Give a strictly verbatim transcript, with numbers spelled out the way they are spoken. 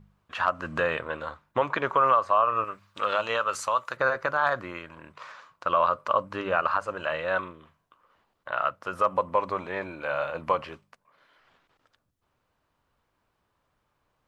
مش حد اتضايق منها. ممكن يكون الاسعار غالية، بس هو انت كده كده عادي. انت لو هتقضي على حسب الايام هتظبط برضو الايه ال- البادجت.